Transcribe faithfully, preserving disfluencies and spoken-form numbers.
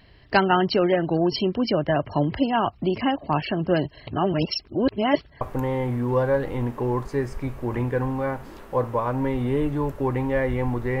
刚刚就任国务卿不久的蓬佩奥离开华盛顿。अपने U R L encode से इसकी coding करूंगा और बाद में ये जो कोडिंग है ये मुझे